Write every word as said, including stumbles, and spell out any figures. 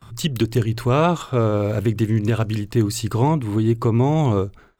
type de territoire, euh, avec des vulnérabilités aussi grandes, vous voyez comment euh,